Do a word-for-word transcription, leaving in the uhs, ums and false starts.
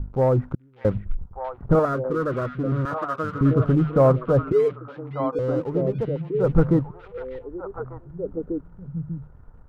Poi scrivere. Tra l'altro ragazzi, in questo discorso è che eh, ovviamente perché